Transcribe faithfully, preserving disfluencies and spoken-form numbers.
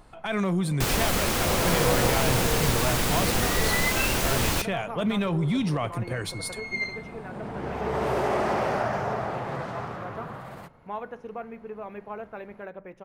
I don't know who's in the chat right now. If any of our guys in the last boss are in the chat, let me know who you draw comparisons to. மாவட்ட சிறுபான்மை பிரிவு அமைப்பாளர் தலைமை கழக பேச்சாளர்